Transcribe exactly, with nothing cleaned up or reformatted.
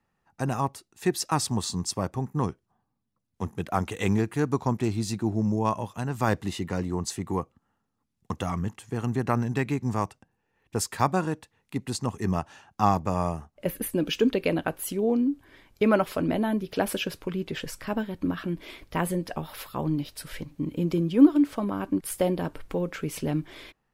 Eine Art Phipps Asmussen zwei Punkt null. Und mit Anke Engelke bekommt der hiesige Humor auch eine weibliche Galionsfigur. Und damit wären wir dann in der Gegenwart. Das Kabarett gibt es noch immer, aber... Es ist eine bestimmte Generation, immer noch von Männern, die klassisches politisches Kabarett machen. Da sind auch Frauen nicht zu finden. In den jüngeren Formaten, Stand-up, Poetry Slam.